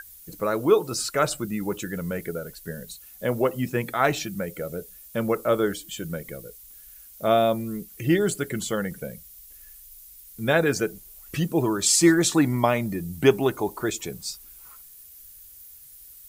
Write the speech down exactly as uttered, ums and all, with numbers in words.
But I will discuss with you what you're going to make of that experience and what you think I should make of it and what others should make of it. Um, here's the concerning thing, and that is that people who are seriously minded biblical Christians